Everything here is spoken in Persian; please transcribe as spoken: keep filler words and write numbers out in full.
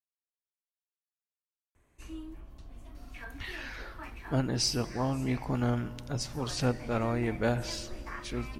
من استقبال می کنم از فرصت برای بحث.